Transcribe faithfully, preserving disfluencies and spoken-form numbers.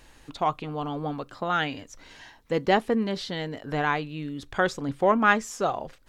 talking one-on-one with clients, the definition that I use personally for myself